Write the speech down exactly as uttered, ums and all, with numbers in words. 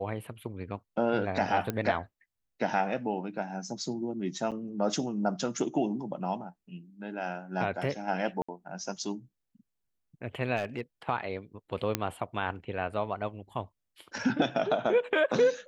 hay Samsung gì không? Hay Ờ, cả là làm cho hàng bên cả nào? cả hàng Apple với cả hàng Samsung luôn, vì trong nói chung là nằm trong chuỗi cung ứng của bọn nó mà, ừ, đây là làm À, cả thế cho hàng Apple, hàng Samsung. thế là điện thoại của tôi mà sọc màn thì là do bọn ông đúng không?